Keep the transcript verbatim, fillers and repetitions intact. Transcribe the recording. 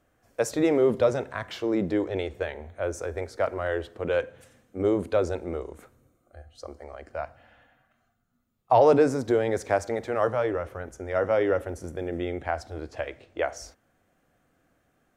stdmove doesn't actually do anything. As I think Scott Myers put it, move doesn't move, something like that. All it is is doing is casting it to an R value reference, and the R value reference is then being passed into take. Yes?